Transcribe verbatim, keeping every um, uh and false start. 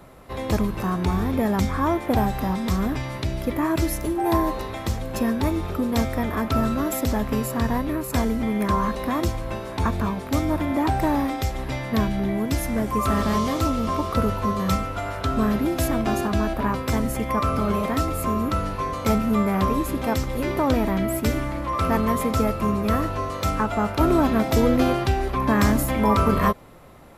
Terutama dalam hal beragama, kita harus ingat, jangan gunakan agama sebagai sarana saling menyalahkan ataupun merendahkan, namun sebagai sarana memupuk kerukunan. Mari sama-sama terapkan sikap toleransi dan hindari sikap intoleransi, karena sejatinya apapun warna kulit, ras maupun agama